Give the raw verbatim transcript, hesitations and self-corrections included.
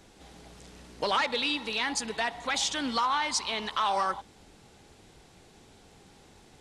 Well, I believe the answer to that question lies in our